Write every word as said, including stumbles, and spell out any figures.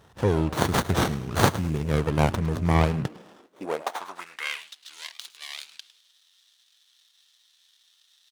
Cold suspicion was stealing over Latimer's mind. He went to the window.